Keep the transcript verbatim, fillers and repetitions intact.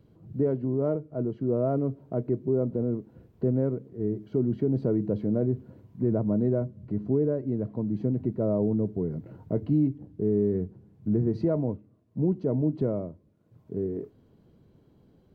de ayudar a los ciudadanos a que puedan tener, tener eh, soluciones habitacionales de la manera que fuera y en las condiciones que cada uno pueda. Aquí eh, les deseamos mucha, mucha... Eh,